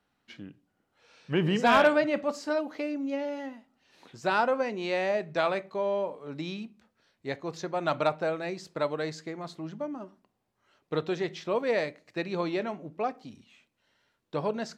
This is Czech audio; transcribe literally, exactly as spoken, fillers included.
My víme... Zároveň je, poslouchej mě, zároveň je daleko líp jako třeba nabratelnej s zpravodajskýma službama. Protože člověk, který ho jenom uplatíš, toho dneska